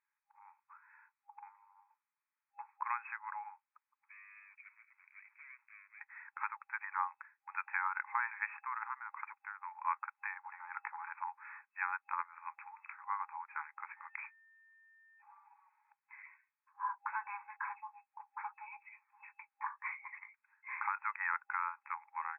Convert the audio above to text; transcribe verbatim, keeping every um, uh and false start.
그런 식으로 가족들이랑 먼저 대화를, 화해를 시도를 하면 가족들도 아 그때 우리가 이렇게 말해서 미안했다 하면서 좋은 결과가 나오지 않을까 생각해. 아 그러게, 우리 가족이 꼭 그렇게 해주셨으면 좋겠다. 가족이 약간 좀 뭐랄까